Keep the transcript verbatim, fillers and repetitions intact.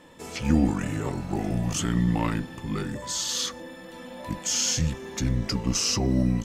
Fury arose in my place. It seeped into the soul